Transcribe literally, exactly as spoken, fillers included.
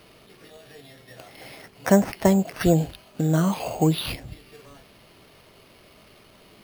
константин нахуй